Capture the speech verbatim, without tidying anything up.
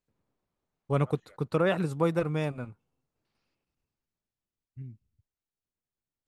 وانا كنت كنت رايح لسبايدر مان انا. مم.